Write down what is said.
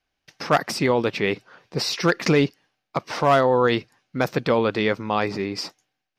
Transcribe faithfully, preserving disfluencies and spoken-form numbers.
praxeology, the strictly a priori methodology of Mises.